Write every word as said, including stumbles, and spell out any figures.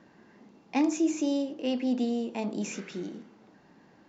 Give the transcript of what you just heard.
N C C A P D and E C P